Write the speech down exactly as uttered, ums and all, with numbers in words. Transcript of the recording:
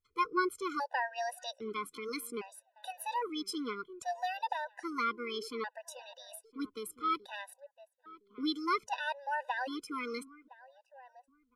that wants to help our real estate investor listeners, consider reaching out to learn about collaboration opportunities with this podcast. We'd love to add more value to our listeners.